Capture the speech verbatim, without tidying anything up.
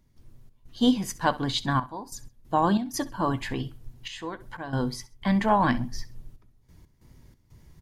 He has published novels, volumes of poetry, short prose, and drawings.